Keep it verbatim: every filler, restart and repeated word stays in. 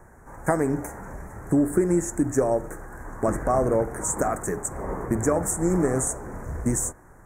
coming to finish the job what Balrog started. The job's name is this